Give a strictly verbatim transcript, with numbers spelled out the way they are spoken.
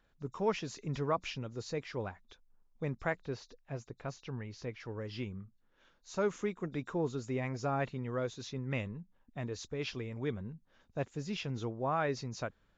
The cautious interruption of the sexual act, when practiced as the customary sexual regime, so frequently causes the anxiety neurosis in men, and especially in women, that physicians are wise in such